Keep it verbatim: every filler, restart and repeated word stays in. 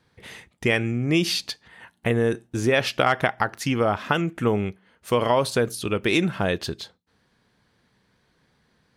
der nicht eine sehr starke aktive Handlung voraussetzt oder beinhaltet,